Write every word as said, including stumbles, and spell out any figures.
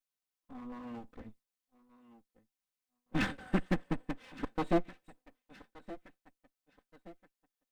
Ah, ok. Ah, ok. Pues sí,